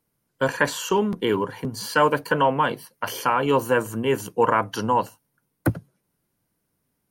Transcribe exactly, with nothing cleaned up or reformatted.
Y rheswm yw'r hinsawdd economaidd a llai o ddefnydd o'r adnodd.